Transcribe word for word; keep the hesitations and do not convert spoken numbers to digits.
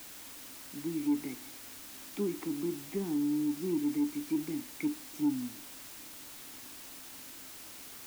Выведать. Только бы данные выведать у тебя, скотина.